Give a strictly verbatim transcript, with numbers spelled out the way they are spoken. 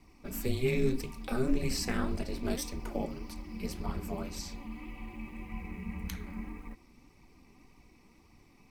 And for you, the only sound that is most important is my voice.